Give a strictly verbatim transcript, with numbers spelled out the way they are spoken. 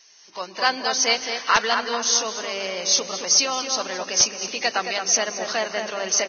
Encontrándose, hablando sobre su profesión, sobre lo que significa también ser mujer dentro del sector.